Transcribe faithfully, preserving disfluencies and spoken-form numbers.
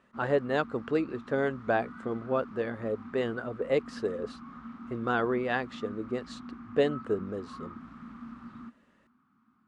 I had now completely turned back from what there had been of excess in my reaction against Benthamism.